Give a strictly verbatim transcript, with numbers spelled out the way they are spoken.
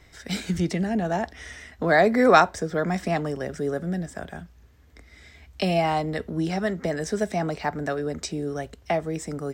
if you do not know that, where I grew up, so it's where my family lives. We live in Minnesota. And we haven't been, this was a family cabin that we went to like every single